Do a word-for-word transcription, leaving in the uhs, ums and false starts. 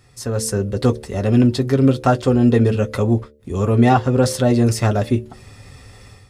ሰበሰበበት ወቅት ያለምንም ችግር ምርታቸውን እንደሚረከቡ የኦሮሚያ ህብረት ስራ ኤጀንሲ ኃላፊ